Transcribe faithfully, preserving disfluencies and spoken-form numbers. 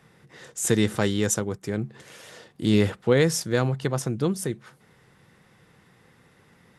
Serie fallida esa cuestión. Y después veamos qué pasa en Doomsday.